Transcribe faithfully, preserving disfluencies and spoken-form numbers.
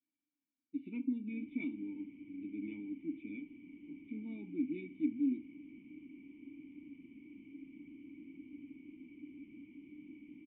Srebrne zwierciadło, gdyby miało uczucie, odczuwałoby wielki ból.